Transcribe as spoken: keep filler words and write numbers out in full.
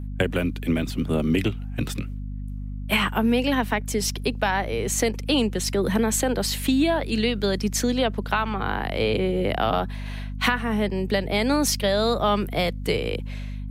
heriblandt en mand, som hedder Mikkel Hansen. Ja, og Mikkel har faktisk ikke bare øh, sendt én besked. Han har sendt os fire i løbet af de tidligere programmer, øh, og her har han blandt andet skrevet om, at... Øh,